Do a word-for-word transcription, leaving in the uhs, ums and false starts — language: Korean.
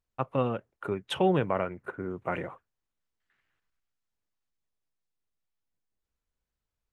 아까 그 처음에 말한 그 말이야.